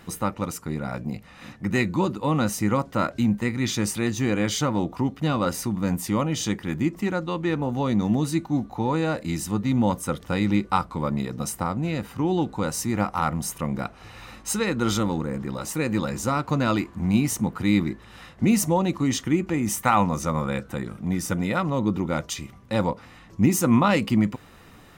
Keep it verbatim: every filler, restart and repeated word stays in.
u staklarskoj radnji. Gde god ona sirota integriše, sređuje, rešava, ukrupnjava, subvencioniše, kreditira, dobijemo vojnu muziku koja izvodi Mozarta ili, ako vam je jednostavnije, frulu koja svira Armstronga. Sve je država uredila, sredila je zakone, ali nismo krivi. Mi smo oni koji škripe i stalno zanovetaju. Nisam ni ja mnogo drugačiji. Evo, nisam majki mi...